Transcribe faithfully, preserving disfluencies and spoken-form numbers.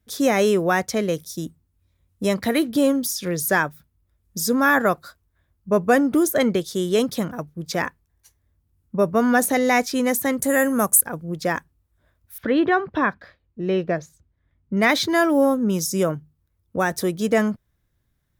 Kiyayewa ta Lekki, Yankari Game Reserve, Zuma Rock, babban dutsen da ke yankin Abuja, babban masallaci na Central Mosque Abuja, Freedom Park Lagos, National War Museum wato Gidan